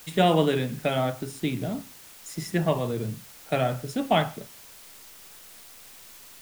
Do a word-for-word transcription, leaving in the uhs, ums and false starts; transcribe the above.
Ciddi havaların karartısıyla sisli havaların karartısı farklı.